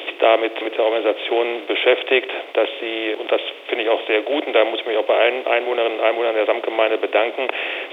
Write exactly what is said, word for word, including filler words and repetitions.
damit mit der Organisation beschäftigt, dass sie, und das finde ich auch sehr gut, und da muss ich mich auch bei allen Einwohnerinnen und Einwohnern der Samtgemeinde bedanken,